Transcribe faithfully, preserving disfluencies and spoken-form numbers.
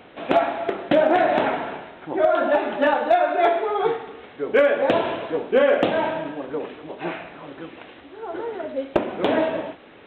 Come on. Yeah, yeah, yeah, yeah, come on. Go. Yeah. Go. Yeah. You want to go. Come on. I want to go.